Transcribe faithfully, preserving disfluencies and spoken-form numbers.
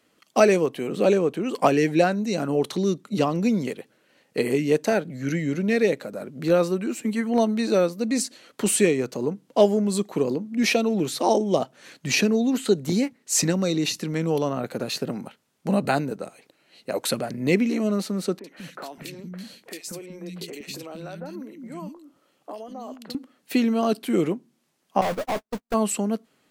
Alev atıyoruz, alev atıyoruz. Alevlendi yani, ortalığı yangın yeri. E yeter, yürü yürü nereye kadar? Biraz da diyorsun ki ulan biz biraz da biz pusuya yatalım, avımızı kuralım. Düşen olursa Allah, düşen olursa diye sinema eleştirmeni olan arkadaşlarım var. Buna ben de dahil. Ya yoksa ben ne bileyim anasını satayım. Film festivalindeki eleştirmenlerden miyim? Yok. Ama ne yaptım? Filmi atıyorum. Abi attıktan sonra